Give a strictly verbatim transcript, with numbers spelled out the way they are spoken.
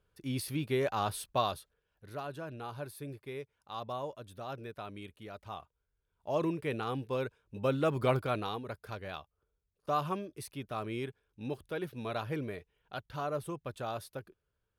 عیسوی کے آس پاس راجہ ناہر سنگھ کے آباء و اجداد نے تعمیر کیا تھا اور ان کے نام پر بلب گڑھ کا نام رکھا گیا تاہم اس کی تعمیر مختلف مراحل میں اٹھارہ سو پنچاس تک